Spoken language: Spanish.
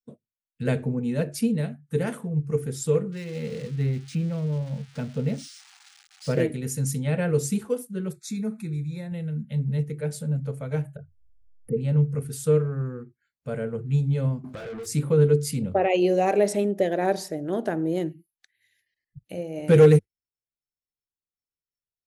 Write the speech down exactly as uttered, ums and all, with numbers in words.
la comunidad china trajo un profesor de, de chino cantonés para sí. que les enseñara a los hijos de los chinos que vivían en, en este caso en Antofagasta. Tenían un profesor para los niños, para los hijos de los chinos. Para ayudarles a integrarse, ¿no? También. Eh... Pero les